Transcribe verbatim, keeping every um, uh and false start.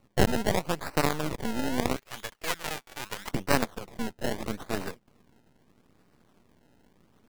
Women benefits families in New York and the federal children who benefit from the president's visit.